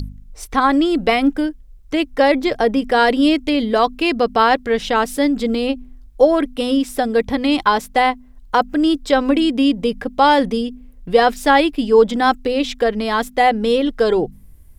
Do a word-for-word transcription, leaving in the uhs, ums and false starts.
स्थानी बैंक ते कर्ज अधिकारियें ते लौह्के बपार प्रशासन जनेह् होर केई संगठनें आस्तै अपनी चमड़ी दी दिक्ख भाल दी व्यावसायिक योजना पेश करने आस्तै मेल करो।